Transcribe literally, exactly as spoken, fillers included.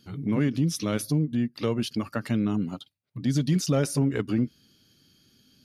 neue Dienstleistung, die, glaube ich, noch gar keinen Namen hat. Und diese Dienstleistung erbringt